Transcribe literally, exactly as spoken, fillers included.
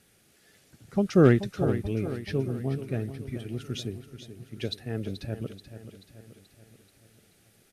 Contrary to common belief, children won't gain computer literacy if you just hand them tablets.